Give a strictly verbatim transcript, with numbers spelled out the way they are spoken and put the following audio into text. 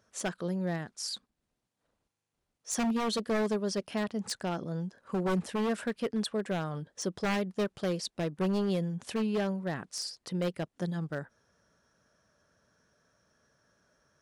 Suckling rats. Some years ago there was a cat in Scotland who, when three of her kittens were drowned, supplied their place by bringing in three young rats to make up the number.